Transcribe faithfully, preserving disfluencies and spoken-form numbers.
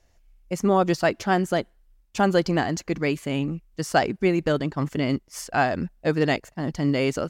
it's more of just like translate translating that into good racing, just like really building confidence um, over the next kind of ten days or